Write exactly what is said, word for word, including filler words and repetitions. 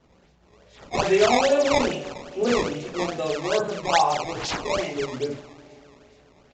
And the only link in the Word of God will stand in the